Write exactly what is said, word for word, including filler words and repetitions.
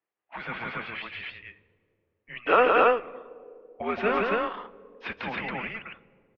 Vous avez justifié. Une âme? Au hasard? C'est horrible.